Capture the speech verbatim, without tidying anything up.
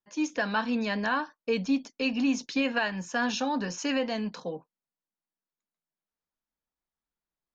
Battista Marignana est dite église piévane Saint-Jean de Cevenentro.